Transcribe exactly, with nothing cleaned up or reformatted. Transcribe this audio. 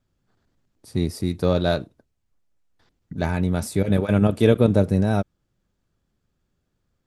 Sí, sí, todas la- las animaciones. Bueno, no quiero contarte nada.